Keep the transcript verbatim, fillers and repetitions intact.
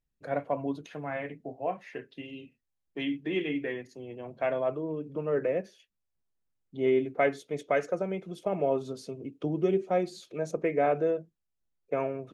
um cara famoso que chama Érico Rocha, que veio dele a ideia, assim, ele é um cara lá do, do Nordeste, e aí ele faz os principais casamentos dos famosos, assim, e tudo ele faz nessa pegada, que é um